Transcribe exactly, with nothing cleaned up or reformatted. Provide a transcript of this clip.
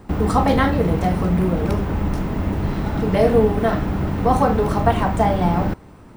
ดูเข้าไปนั่งอยู่ในใจคนดูเหรอลูกถึงได้รู้น่ะว่าคนดูเขาประทับใจแล้ว